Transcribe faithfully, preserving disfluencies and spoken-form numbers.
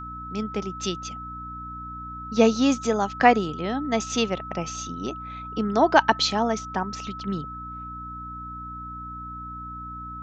менталитете. Я ездила в Карелию, на север России, и много общалась там с людьми.